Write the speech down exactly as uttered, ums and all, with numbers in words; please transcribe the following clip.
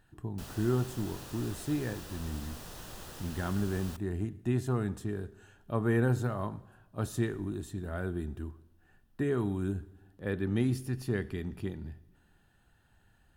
på en køretur ud og se alt det nye. Min gamle ven bliver helt desorienteret og vender sig om og ser ud af sit eget vindue. Derude er det meste til at genkende.